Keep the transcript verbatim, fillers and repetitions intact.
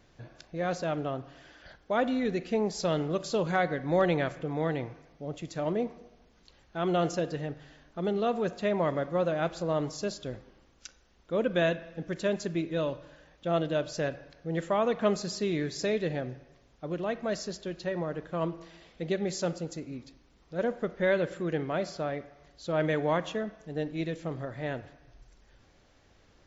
He asked Amnon, "Why do you, the king's son, look so haggard morning after morning? Won't you tell me?" Amnon said to him, "I'm in love with Tamar, my brother Absalom's sister." "Go to bed and pretend to be ill," Jonadab said. "When your father comes to see you, say to him, 'I would like my sister Tamar to come and give me something to eat. Let her prepare the food in my sight, so I may watch her and then eat it from her hand.'"